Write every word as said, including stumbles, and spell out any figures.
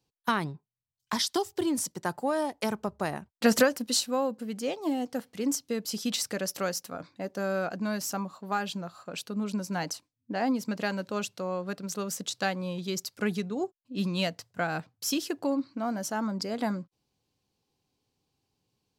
Ань, а что, в принципе, такое эр пэ пэ? Расстройство пищевого поведения — это, в принципе, психическое расстройство. Это одно из самых важных, что нужно знать. Да, несмотря на то, что в этом словосочетании есть про еду и нет про психику, но на самом деле